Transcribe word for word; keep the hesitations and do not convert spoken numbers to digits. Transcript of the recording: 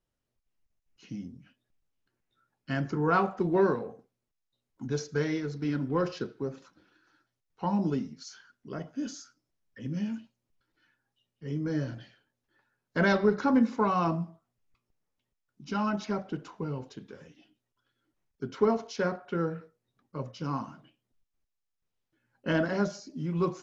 King. And throughout the world, this bay is being worshiped with palm leaves like this. Amen. Amen. And as we're coming from John chapter twelve today, the twelfth chapter of John. And as you look